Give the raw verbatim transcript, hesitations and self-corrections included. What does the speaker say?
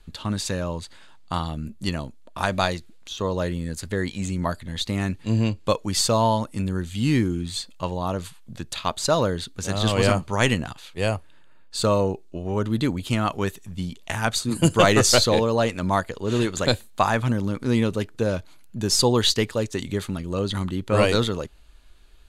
a ton of sales. Um, you know, I buy solar lighting. It's a very easy market to understand. Mm-hmm. But we saw in the reviews of a lot of the top sellers was that it just oh, wasn't yeah. bright enough. Yeah. So what did we do? We came out with the absolute brightest right. solar light in the market. Literally, it was like five hundred, you know, like the, the solar stake lights that you get from like Lowe's or Home Depot. Right. Those are like